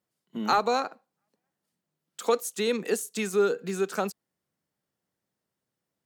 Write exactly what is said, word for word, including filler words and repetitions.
Mhm. Aber trotzdem ist diese, diese Transformation